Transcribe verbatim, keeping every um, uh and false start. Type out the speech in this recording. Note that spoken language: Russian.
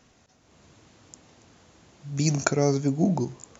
bing разве google